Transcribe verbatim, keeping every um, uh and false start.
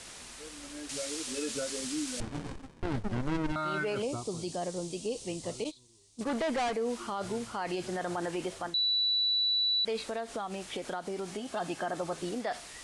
ಈ ವೇಳೆ ಸುದ್ದಿಗಾರರೊಂದಿಗೆ ವೆಂಕಟೇಶ್ ಗುಡ್ಡೆಗಾಡು ಹಾಗೂ ಹಾಡಿಯ ಜನರ ಮನವಿಗೆ ಸ್ಪಂದಿಸಿದ ಸಿದ್ದೇಶ್ವರ ಸ್ವಾಮಿ ಕ್ಷೇತ್ರಾಭಿವೃದ್ಧಿ ಪ್ರಾಧಿಕಾರದ ವತಿಯಿಂದ